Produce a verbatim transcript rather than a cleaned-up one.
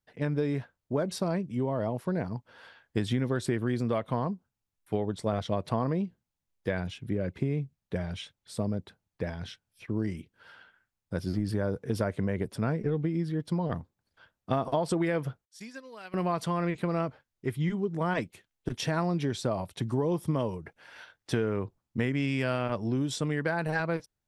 And the website U R L for now is universityofreason.com forward slash autonomy dash VIP dash summit dash three. That's as easy as I can make it tonight. It'll be easier tomorrow. Uh, also, we have season eleven of Autonomy coming up. If you would like to challenge yourself to growth mode, to maybe uh, lose some of your bad habits,